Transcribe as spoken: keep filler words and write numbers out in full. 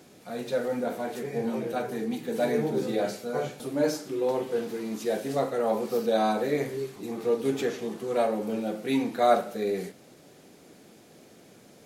Aici avem de-a face cu o comunitate mică, dar entuziastă. Mulțumesc lor pentru inițiativa care au avut-o de a reintroduce cultura română prin carte